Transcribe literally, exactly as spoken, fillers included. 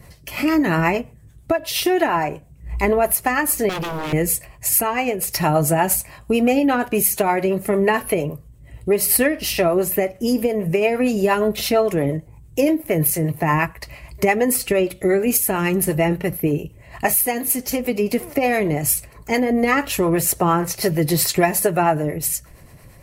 Can I? But should I? And what's fascinating is science tells us we may not be starting from nothing. Research shows that even very young children, infants in fact, demonstrate early signs of empathy, a sensitivity to fairness, and a natural response to the distress of others.